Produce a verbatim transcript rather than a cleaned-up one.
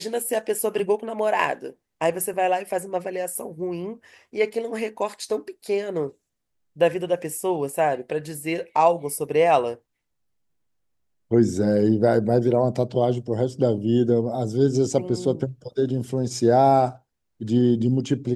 Imagina se a pessoa brigou com o namorado. Aí você vai lá e faz uma avaliação ruim, e aquilo é um recorte tão pequeno da vida da pessoa, sabe? Pra dizer algo sobre ela. Pois é, e vai, vai virar uma tatuagem pro resto da vida. Às vezes essa pessoa tem Sim, o poder de influenciar, de, de multiplicar